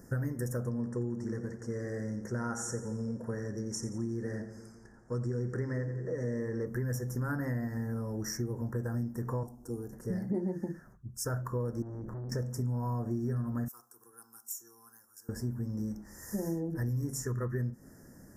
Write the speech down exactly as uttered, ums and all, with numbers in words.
Veramente è stato molto utile, perché in classe comunque devi seguire, oddio, i prime, eh, le prime settimane uscivo completamente cotto, perché un sacco di concetti nuovi, io non ho mai fatto programmazione, cose così, quindi mm. all'inizio proprio